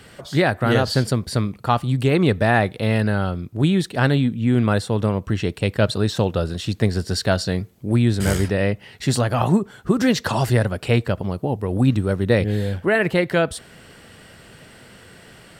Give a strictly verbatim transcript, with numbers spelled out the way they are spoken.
Yeah, ground yes. ups and some some coffee. You gave me a bag, and um, we use. I know you you and Marisol don't appreciate K cups. At least Sol doesn't. She thinks it's disgusting. We use them every day. She's like, oh, who who drinks coffee out of a K cup? I'm like, whoa, bro, we do every day. Yeah, yeah. Ran out of K cups.